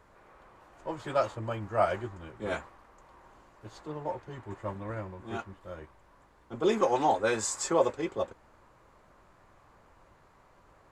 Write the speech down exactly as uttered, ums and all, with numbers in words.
Obviously that's the main drag, isn't it? But yeah. There's still a lot of people travelling around on yeah. Christmas Day. And believe it or not, there's two other people up here.